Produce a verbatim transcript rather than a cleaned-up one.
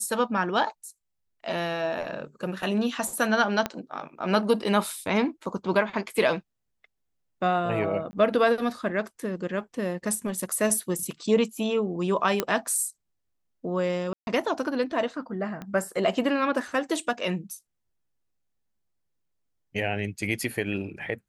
السبب مع الوقت آه كان بيخليني حاسه ان انا I'm not I'm not good enough، فاهم؟ فكنت بجرب حاجات كتير قوي. ايوه فبرضه بعد ما اتخرجت جربت كاستمر سكسس والسكيورتي ويو اي يو اكس وحاجات اعتقد اللي انت عارفها كلها، بس الاكيد ان انا ما دخلتش باك اند. يعني انت جيتي في الحته